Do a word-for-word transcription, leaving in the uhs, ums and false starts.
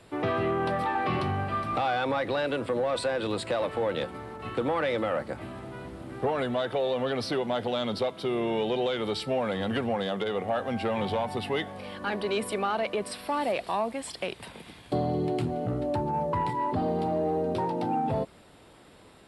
Hi, I'm Mike Landon from Los Angeles, California. Good morning, America. Good morning, Michael, and we're going to see what Michael Landon's up to a little later this morning. And good morning, I'm David Hartman. Joan is off this week. I'm Denise Yamada. It's Friday, August eighth.